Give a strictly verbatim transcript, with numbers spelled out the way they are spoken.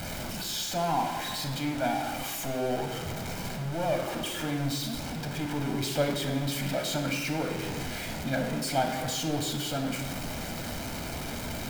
start to do that for work which brings the people that we spoke to in interviews like so much joy. You know, it's like a source of so much